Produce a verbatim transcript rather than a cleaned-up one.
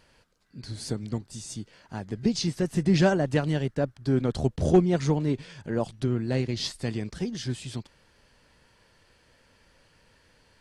Nous sommes donc ici à The Beachy Stud. C'est déjà la dernière étape de notre première journée lors de l'Irish Stallion Trail. Je suis en